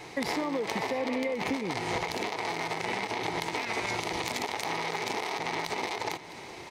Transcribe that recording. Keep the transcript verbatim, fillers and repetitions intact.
Summer to seventy eighteen.